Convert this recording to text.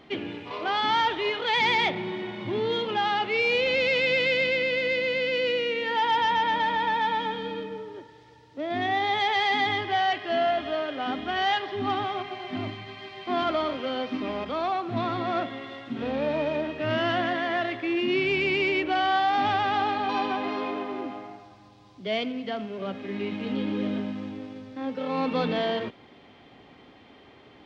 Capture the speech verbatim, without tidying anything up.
La jurée pour la vie. Et dès que je l'aperçois, alors je sens dans moi mon cœur qui bat. Des nuits d'amour à plus finir, un grand bonheur.